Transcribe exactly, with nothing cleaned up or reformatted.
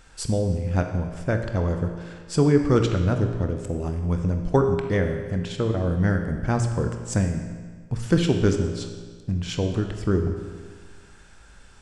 Smolny had no effect, however, so we approached another part of the line with an important air and showed our American passport, saying, "Official business," and shouldered through.